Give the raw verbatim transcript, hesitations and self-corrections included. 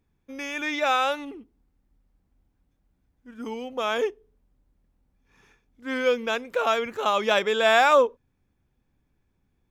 นี้หรือยังรู้ไหมเรื่องนั้นกลายเป็นข่าวใหญ่ไปแล้ว